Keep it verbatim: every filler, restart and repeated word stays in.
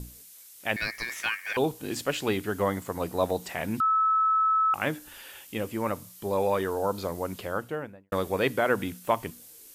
And especially if you're going from like level ten, five, you know, if you want to blow all your orbs on one character, and then you're like, well, they better be fucking